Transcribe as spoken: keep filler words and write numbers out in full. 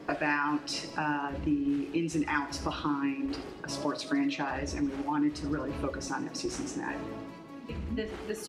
about uh, the ins and outs behind a sports franchise, and we wanted to really focus on F C Cincinnati. The, the